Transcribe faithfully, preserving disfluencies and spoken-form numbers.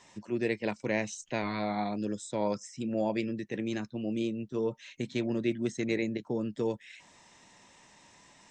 includere che la foresta, non lo so, si muove in un determinato momento e che uno dei due se ne rende conto